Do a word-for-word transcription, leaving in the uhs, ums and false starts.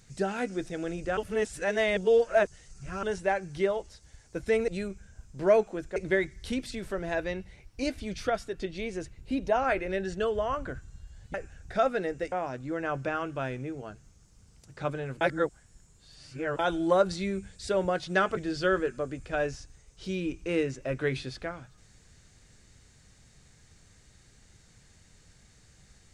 died with him when he died. And that guilt, the thing that you broke with God, very keeps you from heaven. If you trust it to Jesus, he died and it is no longer. That covenant that God, you are now bound by a new one. A covenant of God. God loves you so much, not because you deserve it, but because he is a gracious God.